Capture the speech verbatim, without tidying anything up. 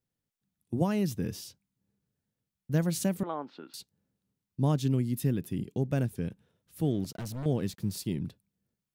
Why is this? There are several answers. Marginal utility or benefit falls as more is consumed.